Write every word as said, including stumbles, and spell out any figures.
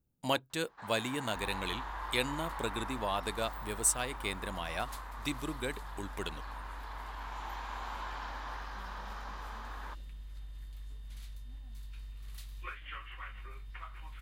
മറ്റ് വലിയ നഗരങ്ങളിൽ എണ്ണ പ്രകൃതിവാതക വ്യവസായ കേന്ദ്രമായ ദിബ്രുഗഡ് ഉൾപ്പെടുന്നു.